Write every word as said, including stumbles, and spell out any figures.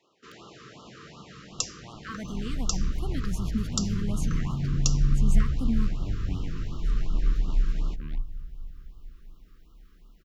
Aber die Lehrerin kümmerte sich nicht um ihre Lässigkeit. Sie sagte nur,